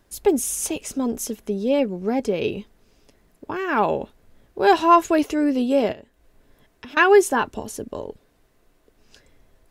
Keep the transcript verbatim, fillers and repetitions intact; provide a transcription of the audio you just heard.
It's been six months of the year already. Wow. We're halfway through the year. How is that possible?